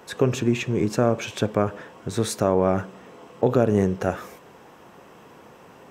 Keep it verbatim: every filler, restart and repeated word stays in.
skończyliśmy i cała przyczepa została ogarnięta.